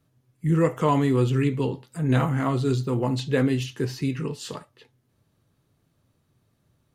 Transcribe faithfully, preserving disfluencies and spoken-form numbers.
Urakami was rebuilt and now houses the once damaged cathedral site.